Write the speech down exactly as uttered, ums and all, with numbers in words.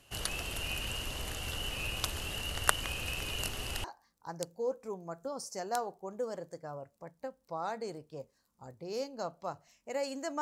அந்த court room மட்டும் ஸ்டெல்லாவை கொண்டு வர்றதுக்கு அவர் பட்ட பாடு இருக்கே, அடேங்கப்பா. ஏன்னா இந்த